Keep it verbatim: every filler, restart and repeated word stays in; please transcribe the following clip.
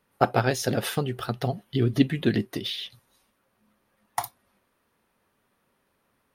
Apparaissent à la fin du printemps et au début de l'été.